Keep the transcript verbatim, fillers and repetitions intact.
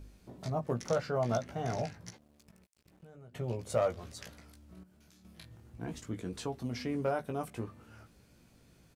an upward pressure on that panel, and then the two outside ones. Next, we can tilt the machine back enough to